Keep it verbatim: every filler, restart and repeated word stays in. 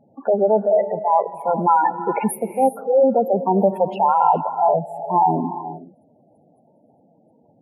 talk a little bit about Vermont, because the book really does a wonderful job of um,